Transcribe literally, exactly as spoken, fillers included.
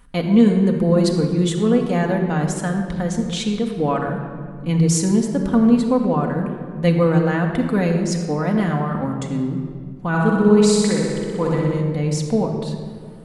At noon, the boys were usually gathered by some pleasant sheet of water, and as soon as the ponies were watered, they were allowed to graze for an hour or two, while the boys stripped for their noonday sports.